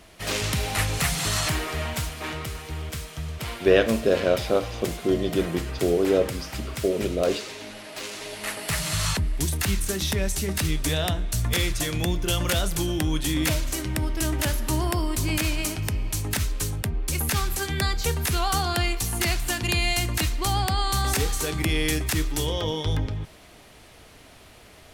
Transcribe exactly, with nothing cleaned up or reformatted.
Während der Herrschaft von Königin Victoria wies die Krone leicht. Пусть птица счастья тебя этим утром разбудит, этим утром разбудит, и солнце начало и всех согреет тепло, всех согреет тепло.